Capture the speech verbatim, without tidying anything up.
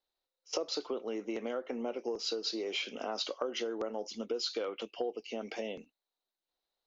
Subsequently, the American Medical Association asked R J Reynolds Nabisco to pull the campaign.